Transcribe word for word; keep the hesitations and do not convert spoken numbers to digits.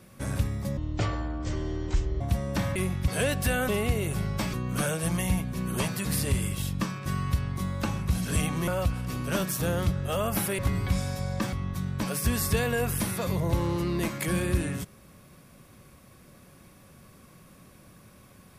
Etternie, melde mich, wenn du siehst. Lieb mich trotzdem auf ihn, was du das Telefon nicht hörst.